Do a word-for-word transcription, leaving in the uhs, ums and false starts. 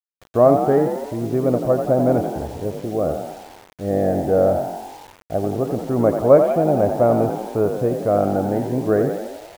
strong faith. He was even a part-time minister. Yes, he was. And uh, I was looking through my collection, and I found this uh, take on Amazing Grace.